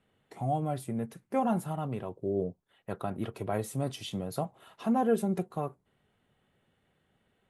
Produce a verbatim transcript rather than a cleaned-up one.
경험할 수 있는 특별한 사람이라고 약간 이렇게 말씀해 주시면서 하나를 선택하